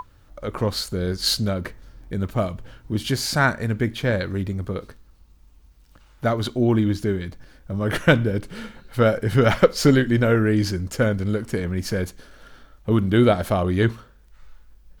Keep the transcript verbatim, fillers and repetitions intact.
across the snug in the pub was just sat in a big chair reading a book. That was all he was doing. And my granddad, for, for absolutely no reason, turned and looked at him and he said, "I wouldn't do that if I were you."